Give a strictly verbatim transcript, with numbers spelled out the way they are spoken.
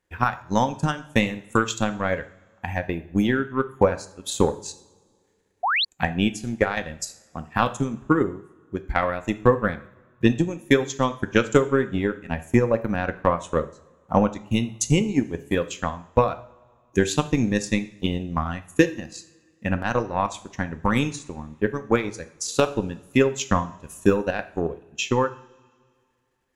Hi, longtime fan, first-time writer. I have a weird request of sorts. I need some guidance on how to improve with Power Athlete programming. Been doing Fieldstrong for just over a year, and I feel like I'm at a crossroads. I want to continue with Fieldstrong, but there's something missing in my fitness, and I'm at a loss for trying to brainstorm different ways I can supplement Fieldstrong to fill that void. In short,